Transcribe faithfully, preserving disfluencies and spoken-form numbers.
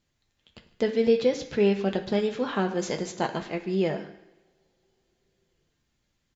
The villagers pray for the plentiful harvest at the start of every year.